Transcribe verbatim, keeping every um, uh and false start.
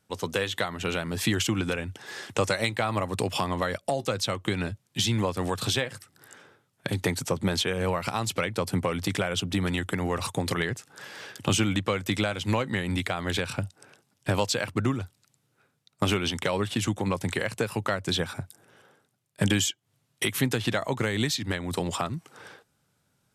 wat dat deze kamer zou zijn met vier stoelen erin, dat er één camera wordt opgehangen waar je altijd zou kunnen zien wat er wordt gezegd. Ik denk dat dat mensen heel erg aanspreekt, dat hun politiek leiders op die manier kunnen worden gecontroleerd. Dan zullen die politiek leiders nooit meer in die kamer zeggen wat ze echt bedoelen. Dan zullen ze een keldertje zoeken om dat een keer echt tegen elkaar te zeggen. En dus ik vind dat je daar ook realistisch mee moet omgaan.